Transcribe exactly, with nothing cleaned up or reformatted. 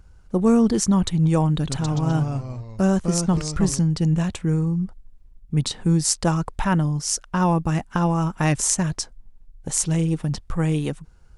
The world is not in yonder tower, tower. Earth, Earth is not is prisoned not. in that room, mid whose dark panels, hour by hour, I have sat, the slave and prey of